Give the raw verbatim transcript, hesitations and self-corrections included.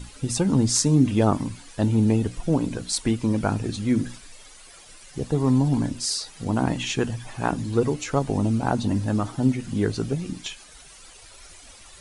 He certainly seemed young, and he made a point of speaking about his youth. Yet there were moments when I should have had little trouble in imagining him a hundred years of age.